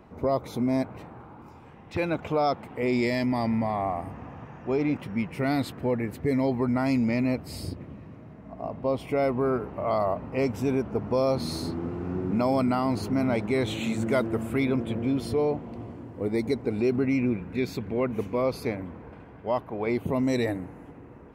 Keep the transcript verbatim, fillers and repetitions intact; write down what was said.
Approximate ten o'clock a m I'm uh, waiting to be transported. It's been over nine minutes. Uh, bus driver uh, exited the bus. No announcement. I guess she's got the freedom to do so, or they get the liberty to just board the bus and walk away from it. And